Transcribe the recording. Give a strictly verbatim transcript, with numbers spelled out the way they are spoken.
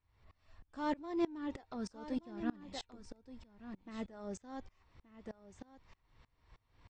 کاروان مرد آزاد و یارانش بود. مرد آزاد مرد آزاد